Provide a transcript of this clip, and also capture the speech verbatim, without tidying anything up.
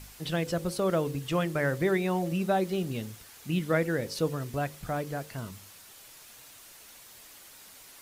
In tonight's episode, I will be joined by our very own Levi Damien, lead writer at silver and black pride dot com.